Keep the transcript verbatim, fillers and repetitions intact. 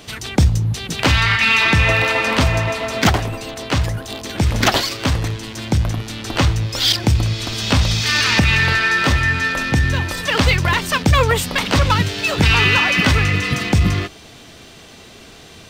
Respect for my beautiful library.